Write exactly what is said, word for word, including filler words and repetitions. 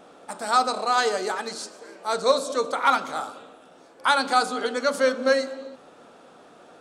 حتى هذا الراية يعني أدهوس شوكت علنكها علنكها سوحي نقفد مي